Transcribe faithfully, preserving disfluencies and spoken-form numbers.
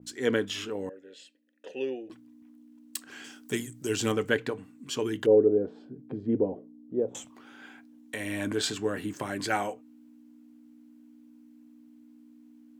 image or this clue. They, there's another victim, so they go to this gazebo. Yes. And this is where he finds out